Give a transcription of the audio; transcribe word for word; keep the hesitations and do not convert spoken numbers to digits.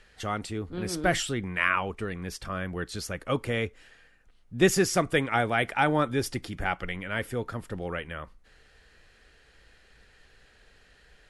onto, mm-hmm. and especially now during this time where it's just like, okay, this is something I like. I want this to keep happening, and I feel comfortable right now.